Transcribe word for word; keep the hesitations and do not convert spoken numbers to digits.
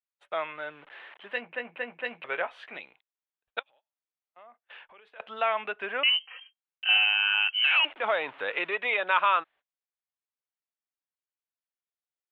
Fan, en liten, liten, liten, liten överraskning. Ja. Ja. Har du sett landet runt? Uh, det har jag inte. Är det det när han...